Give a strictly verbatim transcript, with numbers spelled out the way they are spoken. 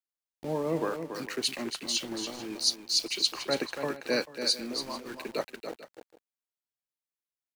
Moreover, interest on consumer loans, such as credit card debt, is no longer deductible.